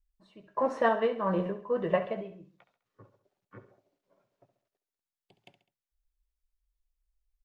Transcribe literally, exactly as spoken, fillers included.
ensuite conservé dans les locaux de l'Académie.